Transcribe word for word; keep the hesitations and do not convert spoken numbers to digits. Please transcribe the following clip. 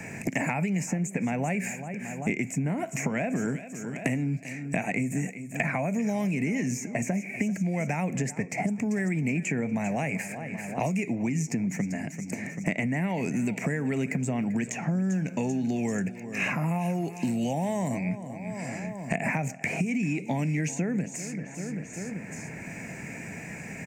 having a sense that my life, it's not forever, and uh, it, however long it is, as I think more about just the temporary nature of my life, I'll get wisdom from that. And now the prayer really comes on, return, O Lord, how long? Have pity on your servants.